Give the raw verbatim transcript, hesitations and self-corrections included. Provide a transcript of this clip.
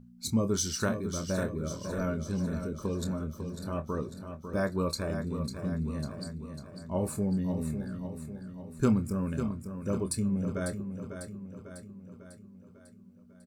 Smothers distracted by Bagwell, allowing Pillman to clothesline from the top rope. Bagwell tagged in, tagging out. All four men in. Pillman thrown out. Double team in the back.